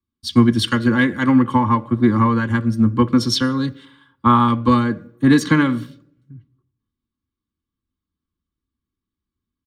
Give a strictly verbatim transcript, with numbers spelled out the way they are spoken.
this movie describes it. I, I don't recall how quickly how that happens in the book necessarily, uh, but it is kind of